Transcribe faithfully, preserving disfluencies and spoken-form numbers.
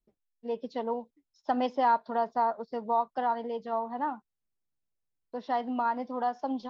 लेके चलो, समय से आप थोड़ा सा उसे वॉक कराने ले जाओ, है ना। तो शायद माँ ने थोड़ा समझा